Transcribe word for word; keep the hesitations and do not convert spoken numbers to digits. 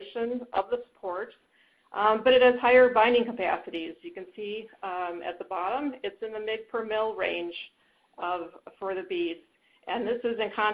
of the support, um, but it has higher binding capacities. You can see um, at the bottom, it's in the mg per mil range of, for the beads. And this is in contrast